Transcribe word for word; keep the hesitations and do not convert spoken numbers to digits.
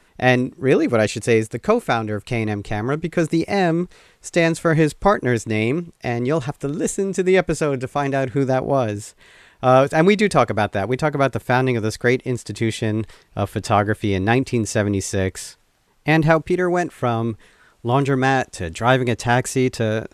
And really what I should say is the co-founder of K and M Camera, because the M stands for his partner's name, and you'll have to listen to the episode to find out who that was. Uh, and we do talk about that. We talk about the founding of this great institution of photography in nineteen seventy-six, and how Peter went from laundromat to driving a taxi to